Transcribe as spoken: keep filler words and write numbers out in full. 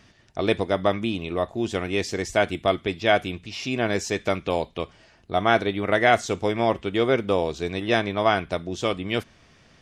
All'epoca bambini lo accusano di essere stati palpeggiati in piscina nel settantotto. La madre di un ragazzo poi morto di overdose. Negli anni novanta abusò di mio figlio.